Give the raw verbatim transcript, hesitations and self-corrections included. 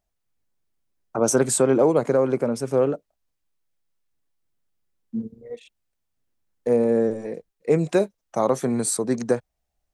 هبقى اسالك السؤال الاول بعد كده اقول لك انا مسافر ولا لا. ماشي. آه، امتى تعرفي ان الصديق ده